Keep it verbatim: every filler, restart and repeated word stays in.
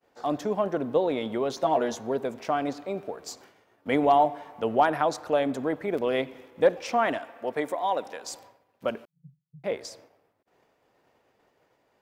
on two hundred billion U S dollars worth of Chinese imports. Meanwhile, the White House claimed repeatedly that China will pay for all of this, but case.